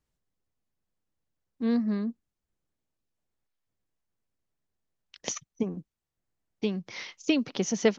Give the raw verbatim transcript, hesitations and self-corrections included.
Uhum. Sim, sim. Sim, porque se você